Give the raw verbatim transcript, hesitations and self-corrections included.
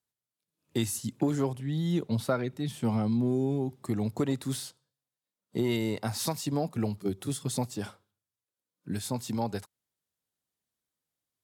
Et si aujourd'hui, on s'arrêtait sur un mot que l'on connaît tous et un sentiment que l'on peut tous ressentir, le sentiment d'être